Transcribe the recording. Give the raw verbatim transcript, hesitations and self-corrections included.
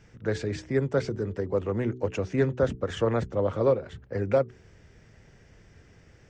de seiscientas setenta y cuatro mil ochocientas personas trabajadoras. El dato